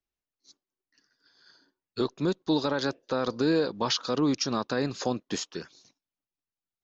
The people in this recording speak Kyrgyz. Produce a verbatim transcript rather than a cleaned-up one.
Өкмөт бул каражаттарды башкаруу үчүн атайын фонд түздү.